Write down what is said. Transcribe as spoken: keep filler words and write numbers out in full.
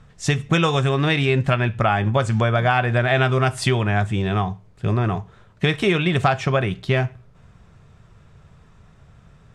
Se quello secondo me rientra nel Prime. Poi se vuoi pagare è una donazione alla fine, no? Secondo me no. Anche perché io lì ne faccio parecchie, eh.